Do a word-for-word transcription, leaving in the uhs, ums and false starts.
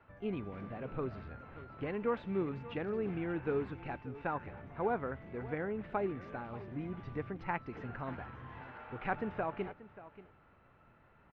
anyone that opposes him. Ganondorf's moves generally mirror those of Captain Falcon. However, their varying fighting styles lead to different tactics in combat. Where Captain Falcon